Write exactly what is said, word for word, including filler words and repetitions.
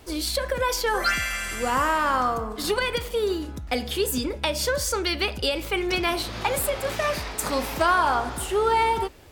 Du chocolat chaud. Waouh. Jouet de fille. Elle cuisine, elle change son bébé et elle fait le ménage. Elle sait tout faire. Trop fort. Jouet de